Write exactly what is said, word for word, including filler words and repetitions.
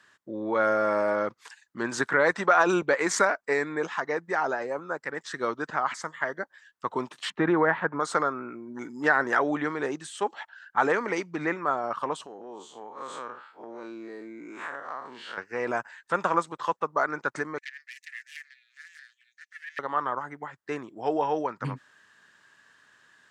ومن ذكرياتي بقى البائسة إن الحاجات دي على أيامنا كانتش جودتها أحسن حاجة، فكنت تشتري واحد مثلا يعني أول يوم العيد الصبح، على يوم العيد بالليل ما خلاص هو- هو ال- شغالة، فأنت خلاص بتخطط بقى إن أنت تلم. يا جماعة أنا هروح أجيب واحد تاني، وهو هو أنت ما